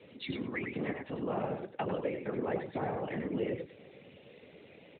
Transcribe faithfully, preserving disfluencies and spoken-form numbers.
to reconnect to love, elevate their lifestyle, and live